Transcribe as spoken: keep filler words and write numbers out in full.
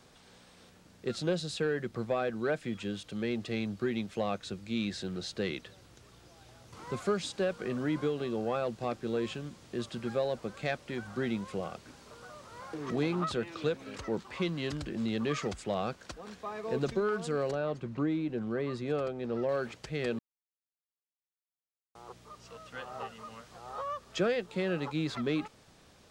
It's necessary to provide refuges to maintain breeding flocks of geese in the state. The first step in rebuilding a wild population is to develop a captive breeding flock. Wings are clipped or pinioned in the initial flock, and the birds are allowed to breed and raise young in a large pen. Giant Canada geese mate